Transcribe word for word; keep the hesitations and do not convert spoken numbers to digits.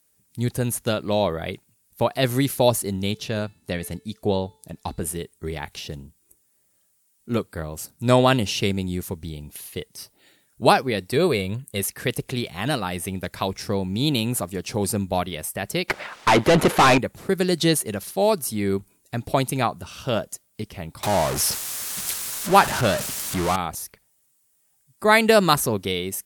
Newton's third law, right? For every force in nature, there is an equal and opposite reaction. Look, girls, no one is shaming you for being fit. What we are doing is critically analyzing the cultural meanings of your chosen body aesthetic, identifying the privileges it affords you, and pointing out the hurt it can cause. What hurt, you ask? Grindr muscle gaze